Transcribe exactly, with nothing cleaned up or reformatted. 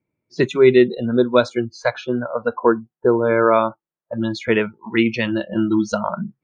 situated in the midwestern section of the Cordillera Administrative Region in Luzon.